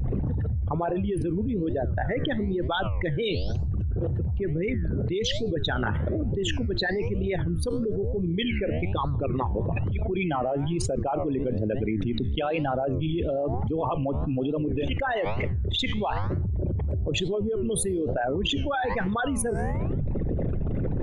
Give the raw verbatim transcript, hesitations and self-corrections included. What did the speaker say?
हमारे लिए ज़रूरी हो जाता है कि हम ये बात कहें कि भाई देश को बचाना है। देश को बचाने के लिए हम सब लोगों को मिल करके काम करना होगा। ये पूरी नाराजगी सरकार को लेकर झलक रही थी, तो क्या ये नाराजगी जो हम मौजूदा मुद्दे शिकायत है, शिकवा है, और शिकवा भी अपनों से ही होता है। वो शिकवा है कि हमारी सरकार